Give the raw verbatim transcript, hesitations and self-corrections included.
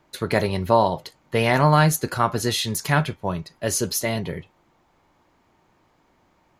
were getting involved, they analyzed the composition's counterpoint as substandard.